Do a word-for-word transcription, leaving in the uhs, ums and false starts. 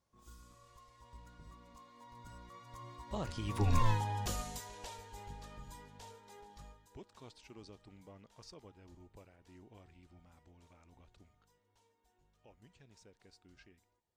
Archívum. Podcast sorozatunkban a Szabad Európa Rádió archívumából válogatunk. A Müncheni szerkesztőség